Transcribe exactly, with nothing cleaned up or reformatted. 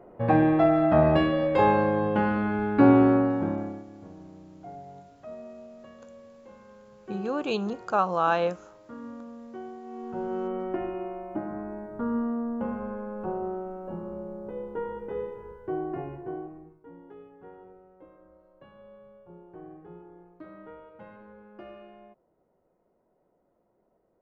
Юрий Николаев.